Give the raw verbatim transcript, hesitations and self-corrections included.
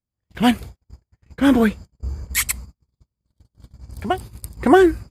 Come on. Come on, boy. Come on. Come on.